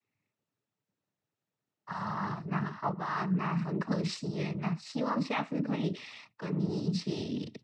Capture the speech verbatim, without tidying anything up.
啊，那好吧，那很可惜耶，那希望下次可以跟你一起